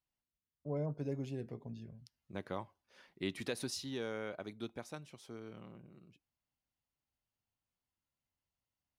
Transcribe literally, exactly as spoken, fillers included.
Ouais, en pédagogie à l'époque, on dit, ouais. D'accord et tu t'associes, heu, avec d'autres personnes sur ce